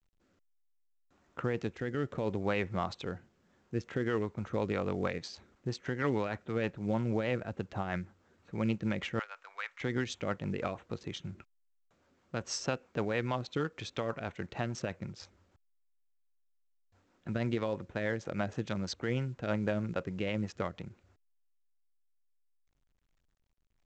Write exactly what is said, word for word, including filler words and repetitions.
Create a trigger called Wave Master. This trigger will control the other waves. This trigger will activate one wave at a time, so we need to make sure that the wave triggers start in the off position. Let's set the Wave Master to start after ten seconds. And then give all the players a message on the screen telling them that the game is starting.